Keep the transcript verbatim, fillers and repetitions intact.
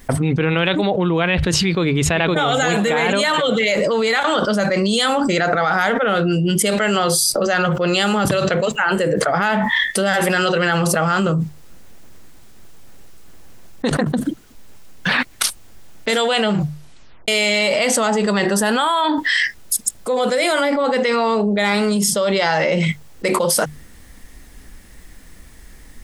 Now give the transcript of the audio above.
Pero no era como un lugar en específico que quizá era como no, o sea, muy deberíamos caro. De, hubiéramos, o sea, teníamos que ir a trabajar, pero siempre nos, o sea, nos poníamos a hacer otra cosa antes de trabajar. Entonces al final no terminamos trabajando. Pero bueno, eh, eso básicamente, o sea, no, como te digo, no es como que tengo gran historia de, de cosas.